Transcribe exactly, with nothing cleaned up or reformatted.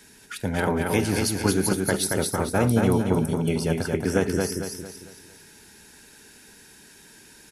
что мировой кризис используется в качестве оправдания невыполнения взятых обязательств.